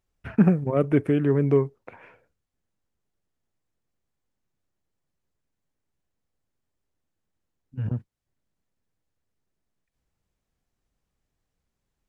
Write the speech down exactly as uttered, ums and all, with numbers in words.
مؤدي في إيه اليومين دول؟ مهم.